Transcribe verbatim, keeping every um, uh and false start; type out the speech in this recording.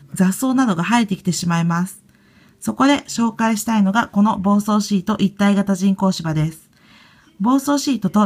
雑草などが生えてきてしまいます。そこで紹介したいのがこの防草シート一体型人工芝です。防草シートと